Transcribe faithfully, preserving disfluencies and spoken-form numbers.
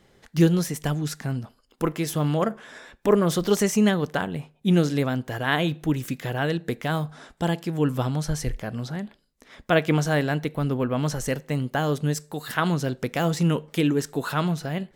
Dios nos está buscando, porque su amor por nosotros es inagotable y nos levantará y purificará del pecado para que volvamos a acercarnos a Él. Para que más adelante, cuando volvamos a ser tentados, no escojamos al pecado, sino que lo escojamos a Él.